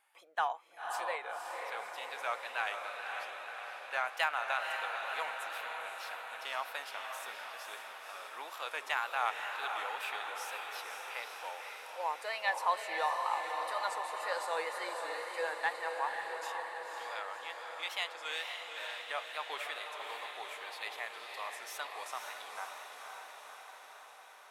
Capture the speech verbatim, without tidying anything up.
频道之类的。所以我们今天就是要跟大家讲，就是大家加拿大的这个有用的资讯分享。那今天要分享的是呢，就是如何在加拿大就是留学的省钱 handball。哇，真的应该超需要吧？我就那时候出去的时候也是一直觉得很担心要花很多钱。对啊，因为因为现在就是呃要要过去的也差不多都过去了，所以现在就是主要是生活上的疑难。